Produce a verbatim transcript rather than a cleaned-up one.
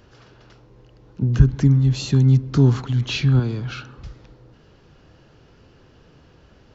Да ты мне все не то включаешь.